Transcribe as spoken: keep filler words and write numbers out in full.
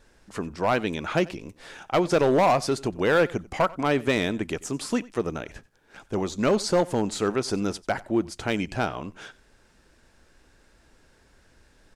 from driving and hiking, I was at a loss as to where I could park my van to get some sleep for the night. There was no cell phone service in this backwoods tiny town,